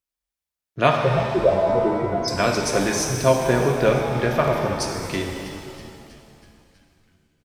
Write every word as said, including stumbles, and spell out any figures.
Nach der Hauptübernahme durch die Nationalsozialisten tauchte er unter, um der Verhaftung zu entgehen.